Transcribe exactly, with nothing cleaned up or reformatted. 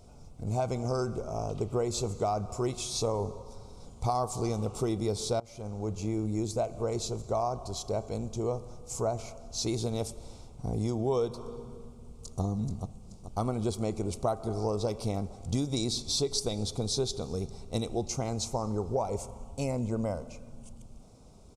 And having heard uh, the grace of God preached so powerfully in the previous session, would you use that grace of God to step into a fresh season? If uh, you would, um, I'm going to just make it as practical as I can. Do these six things consistently, and it will transform your life and your marriage.